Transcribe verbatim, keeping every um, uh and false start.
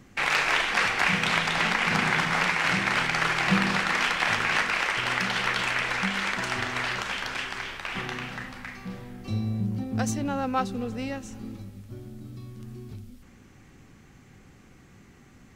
Hace nada más unos días